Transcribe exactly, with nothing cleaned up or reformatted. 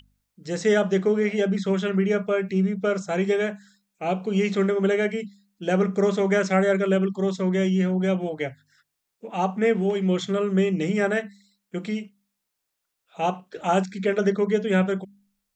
जैसे आप देखोगे कि अभी सोशल मीडिया पर, टीवी पर, सारी जगह आपको यही सुनने को मिलेगा कि लेवल क्रॉस हो गया, साढ़े आठ का लेवल क्रॉस हो गया, ये हो गया, वो हो गया। तो आपने वो इमोशनल में नहीं आना है, क्योंकि आप आज की कैंडल देखोगे तो यहाँ पे